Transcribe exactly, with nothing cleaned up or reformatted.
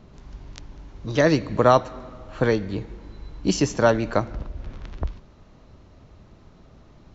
Ярик брат Фредди и сестра Вика.